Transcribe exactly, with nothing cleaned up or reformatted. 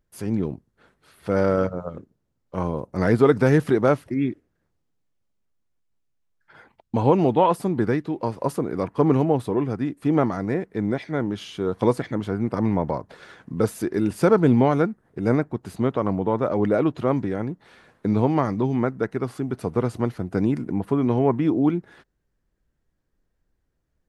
تسعين يوم. ف اه انا عايز اقول لك ده هيفرق بقى في ايه. ما هو الموضوع اصلا بدايته أص- اصلا الارقام اللي هم وصلوا لها دي فيما معناه ان احنا مش خلاص، احنا مش عايزين نتعامل مع بعض. بس السبب المعلن اللي انا كنت سمعته عن الموضوع ده او اللي قاله ترامب يعني، ان هم عندهم ماده كده الصين بتصدرها اسمها الفentanyl، المفروض ان هو بيقول.